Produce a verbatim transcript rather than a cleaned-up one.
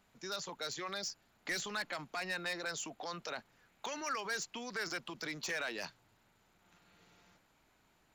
repetidas ocasiones que es una campaña negra en su contra. ¿Cómo lo ves tú desde tu trinchera ya?